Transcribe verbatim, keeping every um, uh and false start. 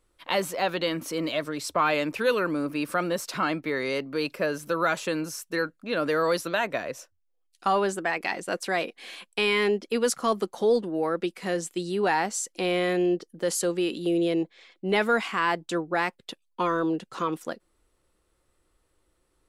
as evidence in every spy and thriller movie from this time period, because the Russians, they're, you know, they're always the bad guys. Always the bad guys, that's right. And it was called the Cold War because the U S and the Soviet Union never had direct armed conflict.